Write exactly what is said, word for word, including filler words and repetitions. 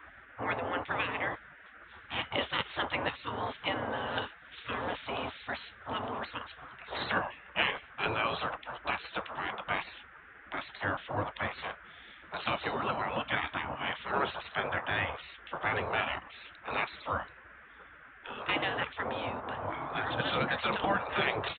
more than one provider? Is that something that falls in the pharmacy's first level of responsibility? Certainly. And, and those are the, that's to provide the best best care for the patient. And so if you really want to look at it that way, pharmacists spend their days preventing med-errors, and that's true. Um, I know that from you, but... Well, it's, it's, a, it's an important thing.